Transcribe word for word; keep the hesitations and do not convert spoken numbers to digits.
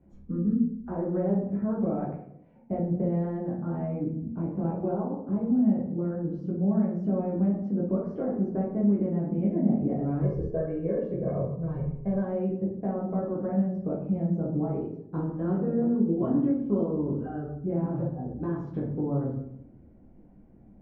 Mhm. I read her book, and then I I thought, "Well, I wanna learn some more," and so I went to the bookstore 'cause back then we didn't have the internet yet. This Right. is thirty years ago, Right. and I, uh, found Barbara Brennan's book, Hands of Light, in the Another bookstore. wonderful, uh, Yeah. b uh, master for